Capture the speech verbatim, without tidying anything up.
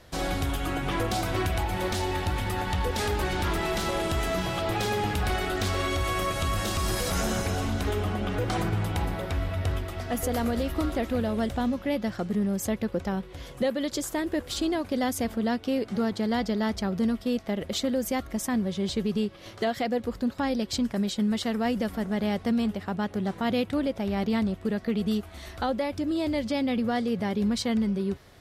السلام علیکم تر ټولو اول پام وکړئ د خبرونو سرټکو ته د بلوچستان په پښین او کلا سیف الله کې دوه جلا جلا چاودنو کې تر شلو زیات کسان وژل شوي دي. د خیبر پختونخوا الیکشن کمیشن مشر وايي د فروری اتم انتخاباتو لپاره ټولې تیاریاں پوره کړې دي او د اټومي انرژي نړیوالې ادارې مشر نن د